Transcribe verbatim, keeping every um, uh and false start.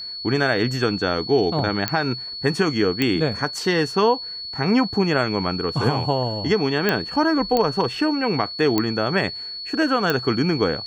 우리나라 엘지전자하고 어. 그다음에 한 벤처기업이 네. 같이 해서 당뇨폰이라는 걸 만들었어요. 어허. 이게 뭐냐면 혈액을 뽑아서 시험용 막대에 올린 다음에 휴대전화에다 그걸 넣는 거예요.